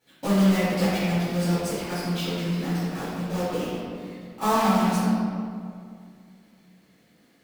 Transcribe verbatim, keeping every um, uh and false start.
or the no detrimental results it has on children's mental health and well-being. Our